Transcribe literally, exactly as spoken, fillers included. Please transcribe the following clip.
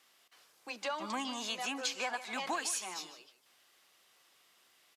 Мы не едим членов любой семьи.